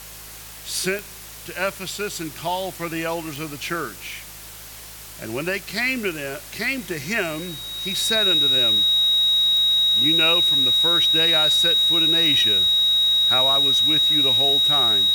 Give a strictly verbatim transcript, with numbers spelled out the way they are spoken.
sent to Ephesus and called for the elders of the church. And when they came to them, came to him, he said unto them, You know from the first day I set foot in Asia, how I was with you the whole time,